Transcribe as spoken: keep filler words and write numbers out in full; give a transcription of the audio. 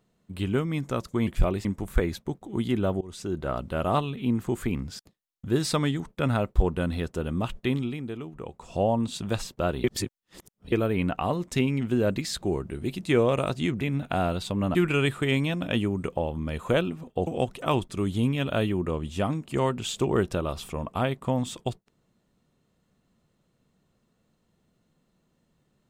Glöm inte att gå in på Facebook och gilla vår sida där all info finns. Vi som har gjort den här podden heter Martin Lindelod och Hans Westberg. Vi spelar in allting via Discord, vilket gör att ljudin är som den här. Ljudredigeringen är gjord av mig själv och, och outro-jingle är gjord av Junkyard Storytellers från Icons åtta.